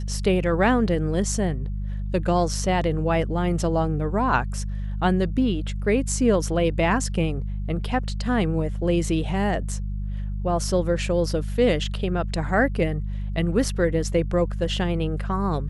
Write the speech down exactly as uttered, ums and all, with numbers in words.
stayed around and listened. The gulls sat in white lines along the rocks. On the beach, great seals lay basking and kept time with lazy heads, while silver shoals of fish came up to hearken and whispered as they broke the shining calm.